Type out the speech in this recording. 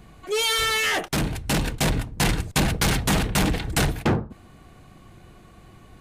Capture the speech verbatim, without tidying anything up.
Nie!